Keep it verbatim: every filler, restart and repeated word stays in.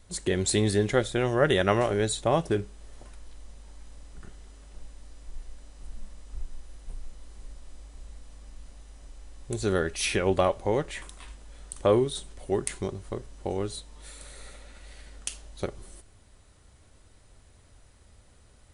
This game seems interesting already, and I'm not even started. This is a very chilled out porch. Pose? Porch? What the fuck? Pause. So.